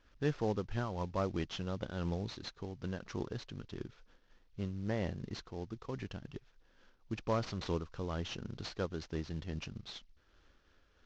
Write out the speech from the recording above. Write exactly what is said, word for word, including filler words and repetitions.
Therefore the power by which in other animals is called the natural estimative, in man is called the cogitative, which by some sort of collation discovers these intentions.